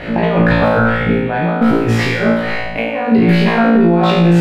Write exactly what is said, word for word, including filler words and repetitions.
I don't cover any of my movies here, and if you happen to be watching this